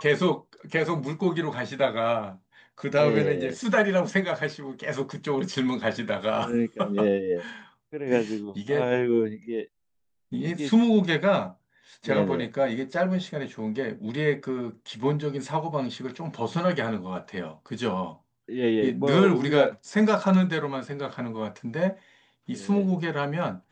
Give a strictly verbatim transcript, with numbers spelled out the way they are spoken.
계속, 계속 물고기로 가시다가, 그 다음에는 이제 예, 수달이라고 생각하시고 계속 그쪽으로 질문 가시다가, 그러니까 예, 예. 그래가지고 이게, 아이고 이게 이게 이게 스무고개가 제가 네네. 보니까 이게 짧은 시간에 좋은 게 우리의 그 기본적인 사고방식을 좀 벗어나게 하는 것 같아요. 그죠? 예예. 이 뭐 늘 우리가 우리가 생각하는 대로만 생각하는 것 같은데, 이 예, 스무고개라면